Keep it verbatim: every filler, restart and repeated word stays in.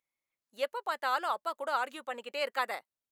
எப்ப பார்த்தாலும் அப்பா கூட ஆர்கியூ பண்ணிக்கிட்டே இருக்காத.